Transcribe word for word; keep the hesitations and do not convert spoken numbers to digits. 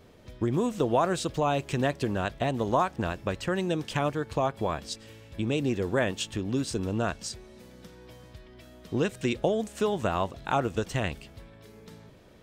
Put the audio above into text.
Remove the water supply connector nut and the lock nut by turning them counterclockwise. You may need a wrench to loosen the nuts. Lift the old fill valve out of the tank.